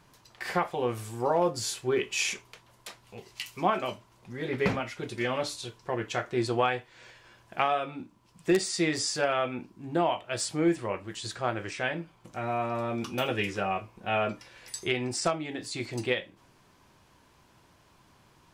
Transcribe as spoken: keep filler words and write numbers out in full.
couple of rods which might not really be much good, to be honest. I'll probably chuck these away. Um, this is um, not a smooth rod, which is kind of a shame. Um, none of these are. Um, in some units you can get